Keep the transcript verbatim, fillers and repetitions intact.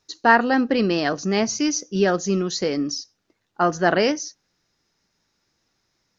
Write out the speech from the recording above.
Parlen primer els necis i els innocents; els darrers...